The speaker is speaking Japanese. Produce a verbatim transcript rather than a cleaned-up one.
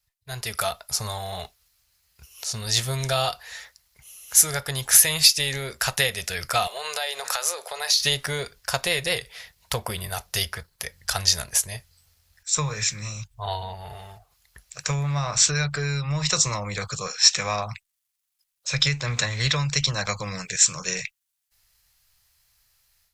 なんていうか、その、その自分が数学に苦戦している過程でというか、問題の数をこなしていく過程で得意になっていくって感じなんですね。そうですね。ああと、まあ、数学もう一つの魅力としては、さっき言ったみたいに理論的な学問ですので、